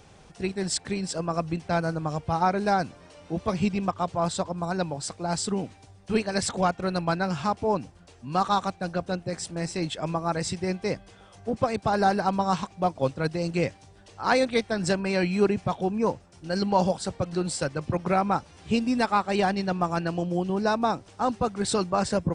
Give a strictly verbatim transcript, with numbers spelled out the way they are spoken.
Treated screens ang mga bintana ng mga paaralan upang hindi makapasok ang mga lamok sa classroom. Tuwing alas kwatro naman ng hapon, makakatanggap ng text message ang mga residente upang ipaalala ang mga hakbang kontra dengue. Ayon kay Tanza Mayor Yuri Pacumio na lumahok sa paglunsad ng programa, hindi nakakayanin ng mga namumuno lamang ang pagresolba sa